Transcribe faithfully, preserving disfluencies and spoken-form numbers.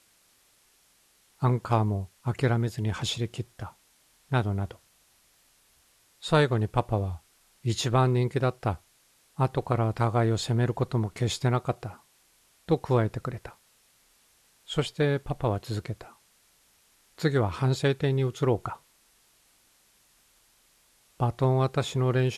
アンカーも諦めずに走り切った。などなど。最後にパパは一番人気だった。後から互いを責めることも決してなかった。と加えてくれた。そしてパパは続けた。次は反省点に移ろうか。バトン渡しの練習